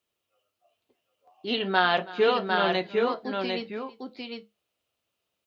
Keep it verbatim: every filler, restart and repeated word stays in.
Il marchio, il marchio non è più, non è più utilizzato.